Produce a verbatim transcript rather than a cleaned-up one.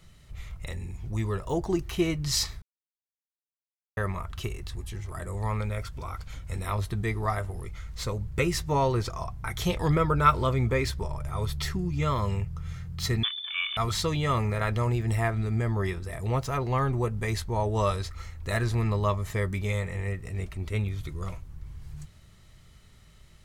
And we were the Oakley kids, Fairmont kids, which is right over on the next block, and that was the big rivalry. So baseball is, I can't remember not loving baseball. I was too young to, I was so young that I don't even have the memory of that. Once I learned what baseball was, that is when the love affair began, and it, and it continues to grow.